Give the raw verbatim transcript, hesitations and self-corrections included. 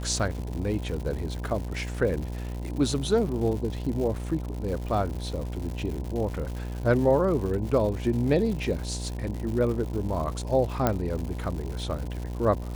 excitable nature than his accomplished friend, it was observable that he more frequently applied himself to the gin and water, and moreover indulged in many jests and irrelevant remarks, all highly unbecoming a scientific rubber.